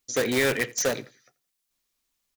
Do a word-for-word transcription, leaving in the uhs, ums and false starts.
the year itself.